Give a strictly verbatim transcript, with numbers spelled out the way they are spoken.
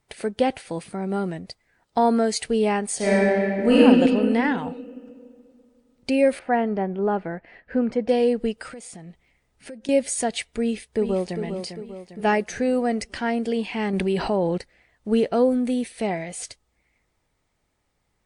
forgetful for a moment, almost we answer, we are little now. Dear friend and lover, whom to-day we christen, forgive such brief bewilderment. Brief bewilderment. Thy true and kindly hand we hold, we own thee fairest.